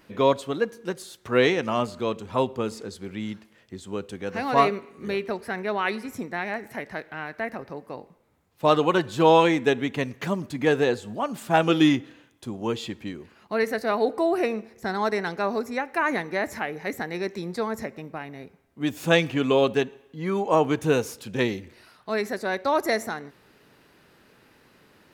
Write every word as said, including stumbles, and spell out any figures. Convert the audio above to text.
God's word. Let, let's pray and ask God to help us as we read His word together. 喺我哋未讀神嘅話語之前，大家一齊睇誒低頭禱告。Father, what a joy that we can come together as one family to worship you. 我哋實在好高興，神啊，我哋能夠好似一家人嘅一齊喺神你嘅殿中一齊敬拜你。We thank you, Lord, that you are with us today. 我哋實在係多謝神。